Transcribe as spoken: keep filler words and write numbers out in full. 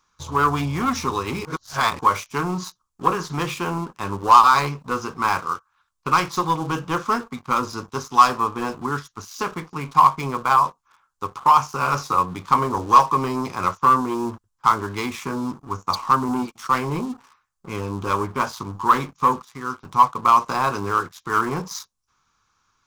where we usually ask questions, what is mission and why does it matter? Tonight's a little bit different because at this live event, we're specifically talking about the process of becoming a welcoming and affirming congregation with the Harmony training. And uh, we've got some great folks here to talk about that and their experience.